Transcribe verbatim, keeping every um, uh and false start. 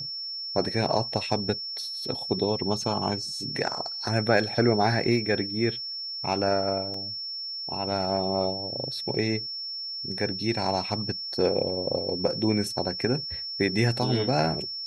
بعد كده اقطع حبة خضار مثلا، عايز ج- انا بقى الحلو معاها ايه، جرجير على على اسمه ايه، جرجير على حبة آه، بقدونس على كده، بيديها طعم امم. بقى